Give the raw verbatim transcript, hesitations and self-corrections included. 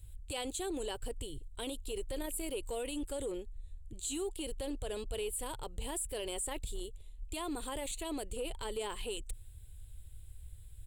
त्यांच्या मुलाखती आणि कीर्तनाचे रेकॉर्डिंग करून ज्यू कीर्तन परंपरेचा अभ्यास करण्यासाठी त्या महाराष्ट्रामध्ये आल्या आहेत.